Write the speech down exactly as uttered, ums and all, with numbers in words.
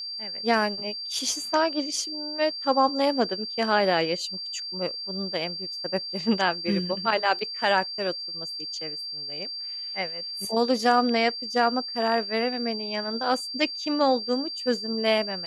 Evet. Yani kişisel gelişimimi tamamlayamadım ki hala yaşım küçük mü? Bunun da en büyük sebeplerinden biri bu. Hala bir karakter oturması içerisindeyim. Ne Evet. olacağım, ne yapacağıma karar verememenin yanında aslında kim olduğumu çözümleyememe.